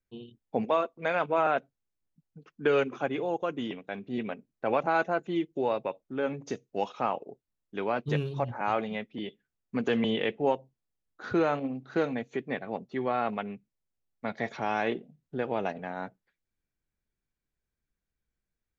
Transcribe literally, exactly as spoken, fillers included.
อืมผมก็แนะนำว่าเดินคาร์ดิโอก็ดีเหมือนกันพี่เหมือนแต่ว่าถ้าถ้าพี่กลัวแบบเรื่องเจ็บหัวเข่าหรือว่าเจ็บอืมข้อเท้าอะไรเงี้ยพี่มันจะมีไอ้พวกเครื่องเครื่องในฟิตเนสนะครับผมที่ว่ามันมันคล้ายๆเรียกว่าอะไรนะ